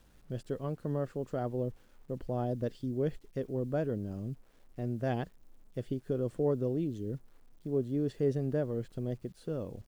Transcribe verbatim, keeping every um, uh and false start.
Mister Uncommercial Traveler replied that he wished it were better known, and that, if he could afford the leisure, he would use his endeavors to make it so.